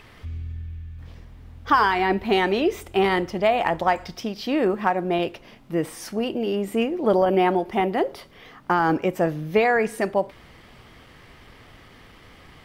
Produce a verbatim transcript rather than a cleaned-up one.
Hi, I'm Pam East, and today I'd like to teach you how to make this sweet and easy little enamel pendant. Um, it's a very simple